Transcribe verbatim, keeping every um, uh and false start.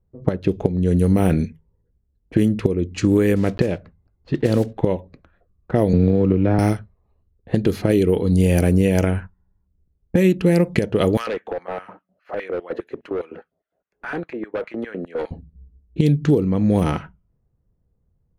paco kom nyonyo man, cwiny twol ocwe matek ci en okok ka ongulo la ento Fairo onyero anyera. Pe itwero keto awano i koma, Fairo waco ki twol. An kiyuba ki nyonyo, in twol mamwa.